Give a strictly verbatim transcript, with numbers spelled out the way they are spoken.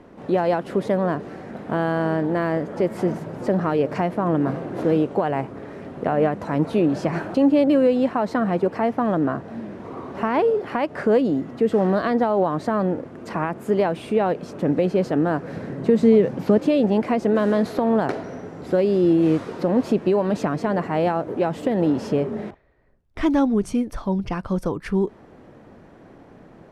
要要出生了，呃，那这次正好也开放了嘛，所以过来要要团聚一下。今天六月一号上海就开放了嘛，还还可以，就是我们按照网上查资料需要准备些什么，就是昨天已经开始慢慢松了，所以总体比我们想象的还要要顺利一些。看到母亲从闸口走出，